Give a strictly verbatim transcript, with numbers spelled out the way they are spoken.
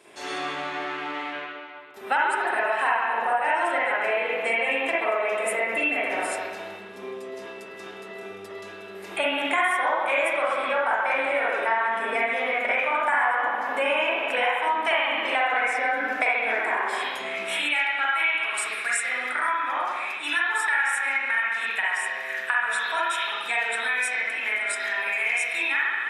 Vamos a trabajar con cuadrados de papel de veinte por veinte centímetros. En mi caso, he escogido papel de origami que ya viene precortado de Clairefontaine y la colección Paper Touch. Gira el papel como si fuese un rombo y vamos a hacer marquitas a los ocho y a los nueve centímetros en la primera esquina